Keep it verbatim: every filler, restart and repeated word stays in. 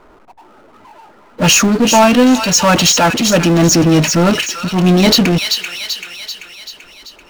Das Schulgebäude, das heute stark überdimensioniert wirkt, dominierte durch